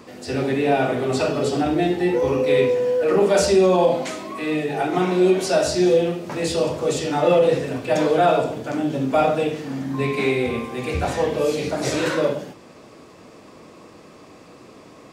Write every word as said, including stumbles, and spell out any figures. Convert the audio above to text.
Se lo quería reconocer personalmente porque el R U F ha sido, eh, al mando de U P S A, ha sido de esos cohesionadores de los que ha logrado justamente en parte de que, de que esta foto que estamos viendo